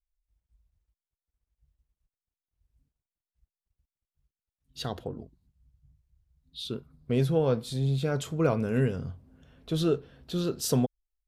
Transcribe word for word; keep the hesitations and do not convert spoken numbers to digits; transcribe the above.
下坡路。是没错，其实现在出不了能人啊，就是就是什么